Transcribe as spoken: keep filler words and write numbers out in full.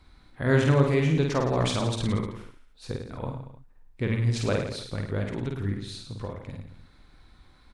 There is no occasion to trouble ourselves to move, said Noah, getting his legs by gradual degrees abroad again.